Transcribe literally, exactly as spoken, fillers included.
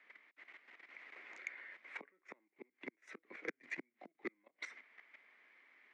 For example, instead of editing Google Maps,